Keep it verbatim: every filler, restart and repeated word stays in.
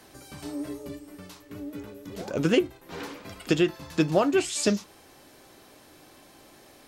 Did they... Did it... Did one just sim...